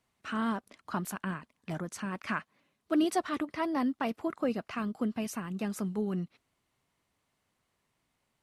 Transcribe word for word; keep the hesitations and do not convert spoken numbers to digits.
ภาพความสะอาดและรสชาติค่ะวันนี้จะพาทุกท่านนั้นไปพูดคุยกับทางคุณไพศาลยังสมบูรณ์